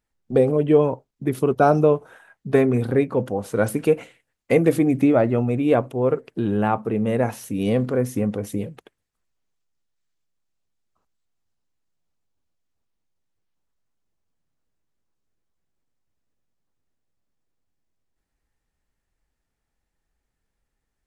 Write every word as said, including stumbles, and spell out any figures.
vengo yo disfrutando de mi rico postre. Así que, en definitiva, yo me iría por la primera siempre, siempre, siempre.